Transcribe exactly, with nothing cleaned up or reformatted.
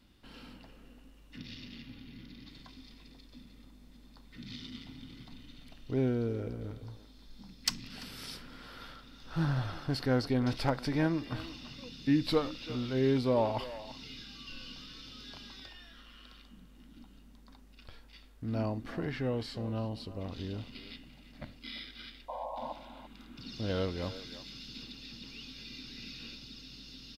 Uh, this guy's getting attacked again. Eat a laser. Now I'm pretty sure I was someone else about you. Yeah, there we go.